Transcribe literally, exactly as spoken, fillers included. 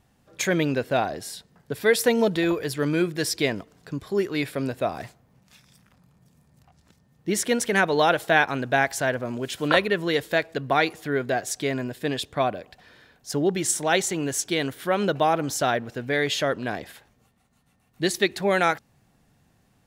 Trimming the thighs. The first thing we'll do is remove the skin completely from the thigh. These skins can have a lot of fat on the back side of them, which will negatively affect the bite through of that skin and the finished product. So we'll be slicing the skin from the bottom side with a very sharp knife. This Victorinox